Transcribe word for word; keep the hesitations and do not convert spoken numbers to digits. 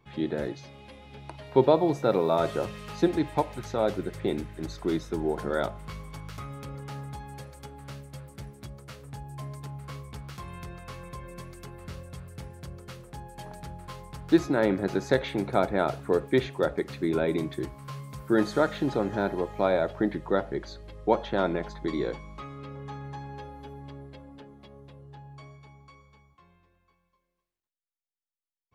a few days. For bubbles that are larger, simply pop the side with a pin and squeeze the water out. This name has a section cut out for a fish graphic to be laid into. For instructions on how to apply our printed graphics, watch our next video.